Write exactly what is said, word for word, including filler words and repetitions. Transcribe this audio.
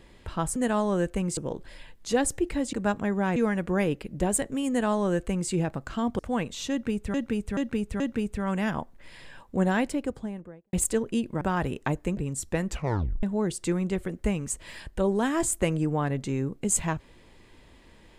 Possible that all of the things will just because you about my ride you're on a break doesn't mean that all of the things you have accomplished point should be thrown should be thrown should be thrown should be thrown out. When I take a planned break, I still eat right body. I think being spent time my horse doing different things. The last thing you want to do is have